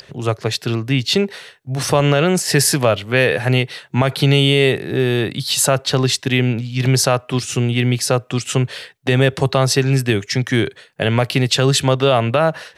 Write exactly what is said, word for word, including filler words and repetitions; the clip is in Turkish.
uzaklaştırıldığı için bu fanların sesi var ve hani makineyi iki saat çalıştırayım, yirmi saat dursun, yirmi iki saat dursun deme potansiyeliniz de yok. Çünkü hani makine çalışmadığı anda